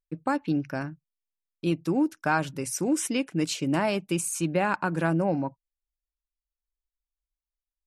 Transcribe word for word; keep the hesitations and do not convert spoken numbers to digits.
папенька». И тут каждый суслик начинает из себя агронома